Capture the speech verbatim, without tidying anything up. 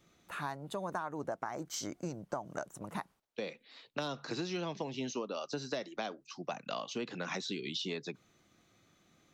谈中国大陆的白纸运动了，怎么看？对，那可是就像凤馨说的，这是在礼拜五出版的，所以可能还是有一些这个